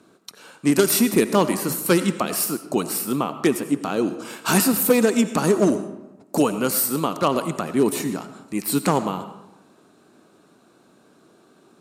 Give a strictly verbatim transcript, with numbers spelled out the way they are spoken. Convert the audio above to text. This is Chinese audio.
你的七铁到底是飞一百四滚十码变成一百五，还是飞了一百五滚了十码到了一百六去啊？你知道吗？